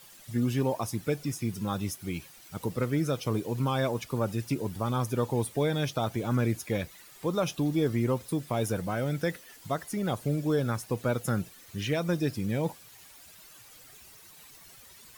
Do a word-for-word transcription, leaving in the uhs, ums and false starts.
využilo asi päťtisíc mladistvých. Ako prví začali od mája očkovať deti od dvanásť rokov Spojené štáty americké. Podľa štúdie výrobcu Pfizer-BioNTech vakcína funguje na sto percent. Žiadne deti neoch...